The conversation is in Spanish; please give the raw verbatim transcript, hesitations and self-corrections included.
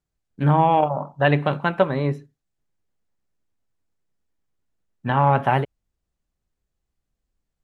No, dale, ¿cu- ¿cuánto medís? No, dale.